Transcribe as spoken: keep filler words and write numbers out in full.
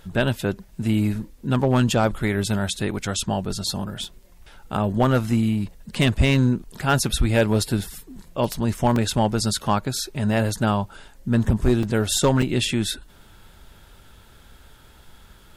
benefit the number one job creators in our state, which are small business owners. Uh, one of the campaign concepts we had was to f- ultimately form a small business caucus, and that has now been completed. There are so many issues